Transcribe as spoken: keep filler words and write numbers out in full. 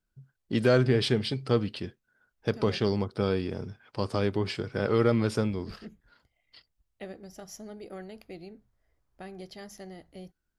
İdeal bir yaşam için tabii ki. Hep başarılı Doğru. olmak daha iyi yani. Hep hatayı boş ver. Yani öğrenmesen de olur. Evet, mesela sana bir örnek vereyim. Ben geçen sene